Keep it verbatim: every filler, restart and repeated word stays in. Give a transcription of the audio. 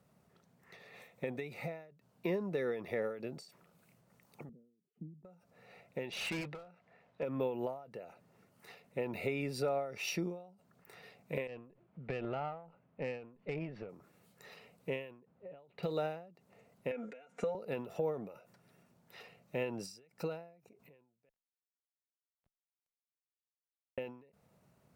And they had in their inheritance Beersheba and Sheba and Moladah, and Hazar Shual, and Belal, and Azim, and Eltalad, and Bethel, and Hormah, and Ziklag, and and